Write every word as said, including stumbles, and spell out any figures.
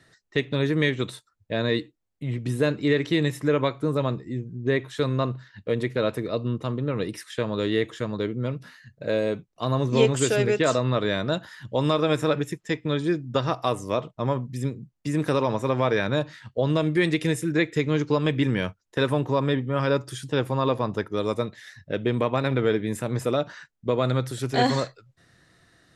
teknoloji mevcut. Yani bizden ileriki nesillere baktığın zaman Z kuşağından öncekiler, artık adını tam bilmiyorum da X kuşağı mı oluyor, Y kuşağı mı oluyor bilmiyorum. Ee, anamız Y babamız kuşağı, yaşındaki evet. adamlar yani. Onlarda mesela bir tık teknoloji daha az var ama bizim bizim kadar olmasa da var yani. Ondan bir önceki nesil direkt teknoloji kullanmayı bilmiyor. Telefon kullanmayı bilmiyor. Hala tuşlu telefonlarla falan takılıyorlar. Zaten e, benim babaannem de böyle bir insan mesela. Babaanneme tuşlu telefonu